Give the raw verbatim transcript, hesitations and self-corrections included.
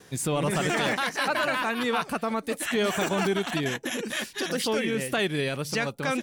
に座らされて畑田さんには固まって机を囲んでるっていうちょっと一人、ね、そういうスタイルでやらせてもらってます。若干